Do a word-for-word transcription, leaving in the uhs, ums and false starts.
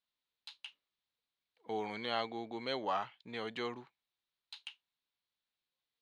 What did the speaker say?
Oòrùn ní agogo mẹ́wàá ní ọjọ́rú.